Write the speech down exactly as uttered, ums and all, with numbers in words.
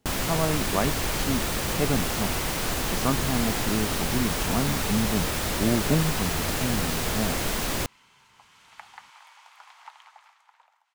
하와이 와이키키 해변에서 대선타임랩스를 거부를 요청한 공공 오십 번째 사연입니다.